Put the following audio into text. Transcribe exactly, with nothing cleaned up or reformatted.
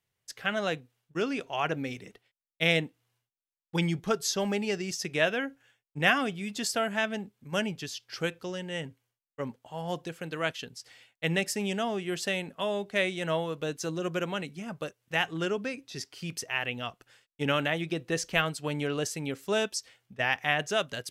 it's kind of like really automated. And when you put so many of these together, now you just start having money just trickling in from all different directions. And next thing you know, you're saying, oh, okay, you know, but it's a little bit of money. Yeah, but that little bit just keeps adding up. You know, now you get discounts when you're listing your flips. That adds up. That's